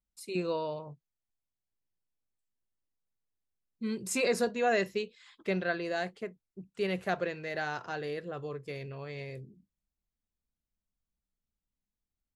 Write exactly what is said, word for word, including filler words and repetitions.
sigo. Mm, Sí, eso te iba a decir, que en realidad es que tienes que aprender a, a leerla porque no es...